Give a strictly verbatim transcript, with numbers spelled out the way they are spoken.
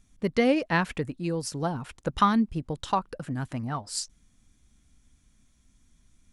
The day after the eels left, the pond people talked of nothing else.